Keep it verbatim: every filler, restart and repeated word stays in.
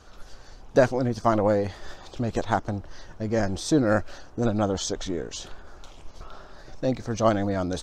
Definitely need to find a way to make it happen again sooner than another six years. Thank you for joining me on this